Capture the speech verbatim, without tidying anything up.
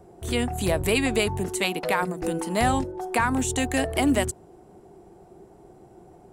via w w w punt tweede kamer punt n l, kamerstukken en wet.